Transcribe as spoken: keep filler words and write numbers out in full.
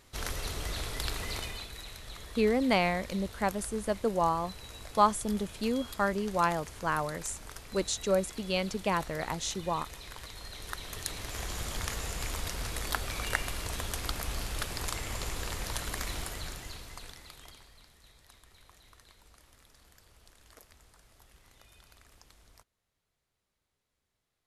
Here and there, in the crevices of the wall, blossomed a few hardy wildflowers, which Joyce began to gather as she walked.